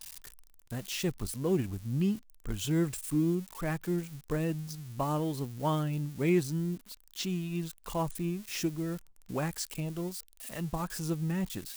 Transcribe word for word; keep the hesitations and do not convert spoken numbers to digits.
That ship was loaded with meat, preserved food, crackers, breads, bottles of wine, raisins, cheese, coffee, sugar, wax candles, and boxes of matches.